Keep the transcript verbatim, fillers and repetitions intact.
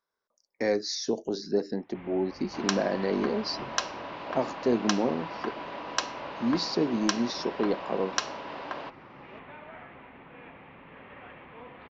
Ar ssuq sdat n tewwurt-ik, lmeɛna-yas: aɣ tagmuḍt yes-s ad yili ssuq yeqreb.